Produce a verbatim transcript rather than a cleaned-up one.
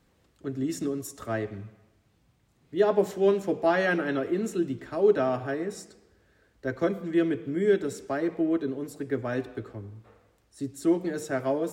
und ließen uns treiben. Wir aber fuhren vorbei an einer Insel, die Kauda heißt. Da konnten wir mit Mühe das Beiboot in unsere Gewalt bekommen. Sie zogen es heraus